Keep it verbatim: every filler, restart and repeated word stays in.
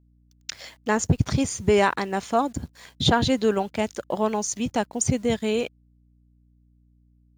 L'inspectrice Bea Hannaford, chargée de l'enquête, renonce vite à considérer